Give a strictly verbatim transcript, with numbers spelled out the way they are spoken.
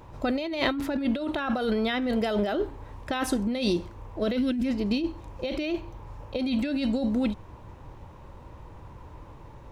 ko nene am fami dow tabal ñamirgal ngal kasuji nayi o regondirɗi ɗi ete eni jogi gobbuji